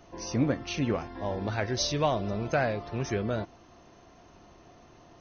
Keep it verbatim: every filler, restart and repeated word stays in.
行稳致远啊。我们还是希望能在同学们